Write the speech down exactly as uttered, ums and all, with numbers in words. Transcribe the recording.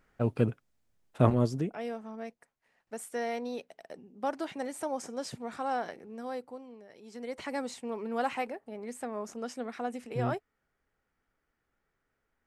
او كده. فاهم قصدي؟ ايوه فهمك. بس يعني برضو احنا لسه ما وصلناش في مرحله ان هو يكون يجنريت حاجه مش من من ولا حاجه، يعني لسه ما وصلناش للمرحله دي في الاي مم. اي.